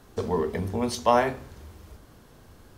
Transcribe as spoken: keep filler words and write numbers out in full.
that we're influenced by